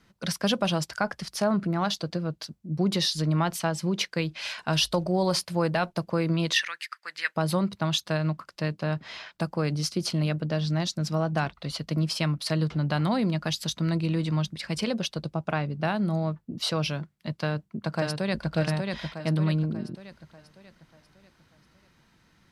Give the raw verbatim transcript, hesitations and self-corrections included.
Расскажи, пожалуйста, как ты в целом поняла, что ты вот будешь заниматься озвучкой, что голос твой, да, такой имеет широкий какой диапазон, потому что, ну, как-то это такое, действительно, я бы даже, знаешь, назвала дар. То есть это не всем абсолютно дано, и мне кажется, что многие люди, может быть, хотели бы что-то поправить, да, но все же это такая это история, такая которая, история, какая я история, думаю, какая история, какая история, какая история.